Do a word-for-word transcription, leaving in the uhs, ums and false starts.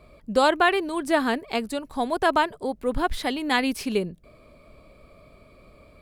দরবারে নূরজাহান একজন ক্ষমতাবান ও প্রভাবশালী নারী ছিলেন।